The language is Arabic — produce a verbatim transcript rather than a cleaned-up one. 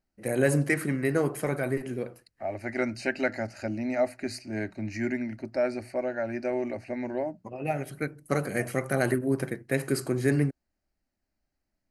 انت لازم تقفل من هنا وتتفرج عليه دلوقتي. على فكرة انت شكلك هتخليني افكس لكونجيورينج اللي كنت عايز اتفرج عليه ده والافلام الرعب. اه لا، على فكره اتفرج اتفرجت على هاري بوتر، تفكس كونجيننج.